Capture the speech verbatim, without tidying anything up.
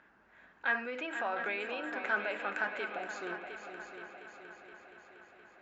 I'm waiting for Braelyn to come back from Khatib Bongsu.